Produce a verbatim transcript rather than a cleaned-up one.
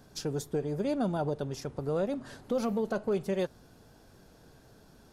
В истории время, мы об этом еще поговорим, тоже был такой интерес.